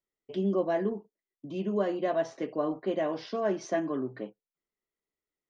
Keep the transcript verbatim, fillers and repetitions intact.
Egingo balu, dirua irabazteko aukera osoa izango luke.